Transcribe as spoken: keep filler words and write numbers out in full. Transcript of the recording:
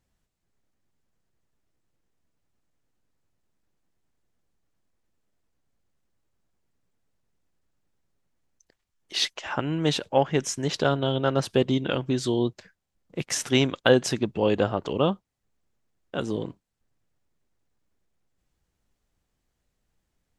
Ich kann mich auch jetzt nicht daran erinnern, dass Berlin irgendwie so extrem alte Gebäude hat, oder? Also,